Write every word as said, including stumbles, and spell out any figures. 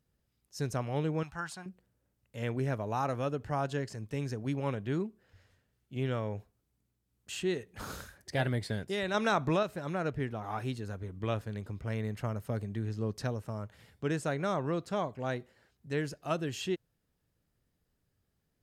since I'm only one person and we have a lot of other projects and things that we want to do, you know, shit. It's got to make sense. Yeah, and I'm not bluffing. I'm not up here like, oh, he just up here bluffing and complaining, trying to fucking do his little telethon. But it's like, no, real talk. Like, there's other shit.